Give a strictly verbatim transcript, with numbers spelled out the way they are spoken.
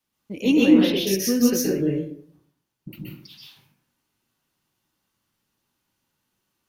English exclusively.